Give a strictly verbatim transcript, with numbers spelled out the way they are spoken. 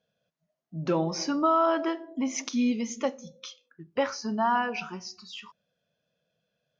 Dans ce mode, l'esquive est statique, le personnage reste sur